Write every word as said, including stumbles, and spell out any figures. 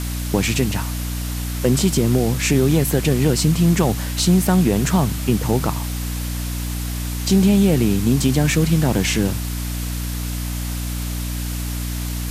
我是镇长。本期节目是由夜色镇热心听众新桑原创并投稿。今天夜里您即将收听到的是